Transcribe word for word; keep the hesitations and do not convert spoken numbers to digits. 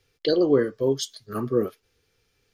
Delaware boasts a number of